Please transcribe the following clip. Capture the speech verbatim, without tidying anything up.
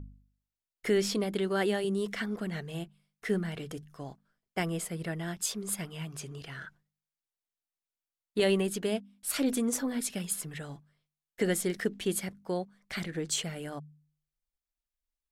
그 신하들과 여인이 강권하매 그 말을 듣고 땅에서 일어나 침상에 앉으니라. 여인의 집에 살진 송아지가 있으므로 그것을 급히 잡고 가루를 취하여